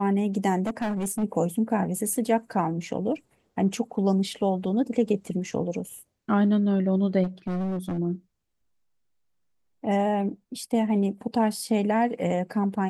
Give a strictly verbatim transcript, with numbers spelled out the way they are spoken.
kütüphaneye giden de kahvesini koysun. Kahvesi sıcak kalmış olur. Hani çok kullanışlı olduğunu dile getirmiş oluruz. Aynen öyle, onu da ekleyelim o zaman. Ee, işte hani bu tarz şeyler e, kampanya